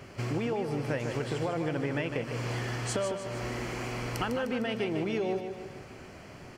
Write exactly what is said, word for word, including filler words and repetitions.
wheels and things, which is what I'm going to be making. So I'm going to be making wheels